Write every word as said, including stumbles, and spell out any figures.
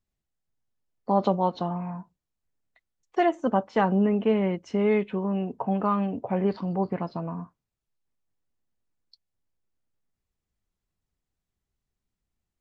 맞아, 맞아. 스트레스 받지 않는 게 제일 좋은 건강 관리 방법이라잖아.